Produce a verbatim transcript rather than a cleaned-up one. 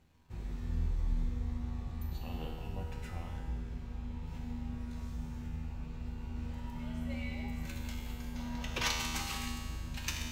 So I'd like to try.